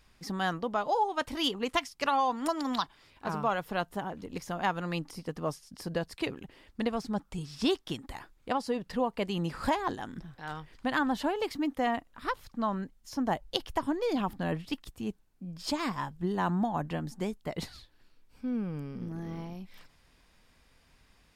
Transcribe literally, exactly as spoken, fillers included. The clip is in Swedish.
liksom ändå bara, åh vad trevligt, tack ska du ha. Alltså ja. bara för att, liksom, även om jag inte tyckte att det var så dödskul. Men det var som att det gick inte. Jag var så uttråkad in i själen. Ja. Men annars har jag liksom inte haft någon sån där äkta. Har ni haft några riktigt jävla mardrömsdejter? Hmm. Nej.